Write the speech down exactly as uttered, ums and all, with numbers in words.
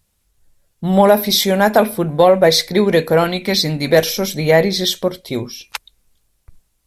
Molt aficionat al futbol va escriure cròniques en diversos diaris esportius.